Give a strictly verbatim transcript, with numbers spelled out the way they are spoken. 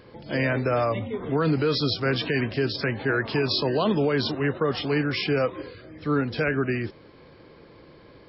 And um, we're in the business of educating kids, taking care of kids. So a lot of the ways that we approach leadership through integrity,